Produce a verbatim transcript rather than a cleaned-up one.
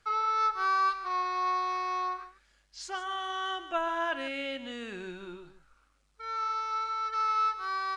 Somebody new